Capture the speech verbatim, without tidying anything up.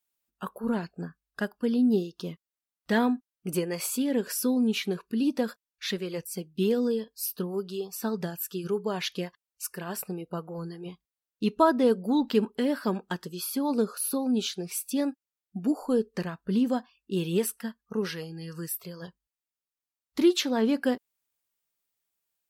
Аккуратно, как по линейке, там, где на серых солнечных плитах шевелятся белые, строгие солдатские рубашки с красными погонами. И, падая гулким эхом от веселых солнечных стен, бухают торопливо и резко ружейные выстрелы. Три человека